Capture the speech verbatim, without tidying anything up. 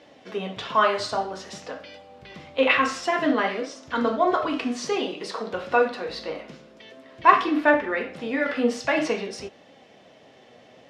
the entire solar system. It has seven layers, and the one that we can see is called the photosphere. Back in February, the European Space Agency